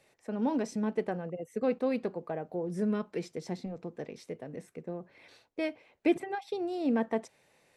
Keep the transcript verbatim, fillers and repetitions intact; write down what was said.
その門が閉まってたので、すごい遠いとこからこうズームアップして写真を撮ったりしてたんですけど、で、別の日にまたち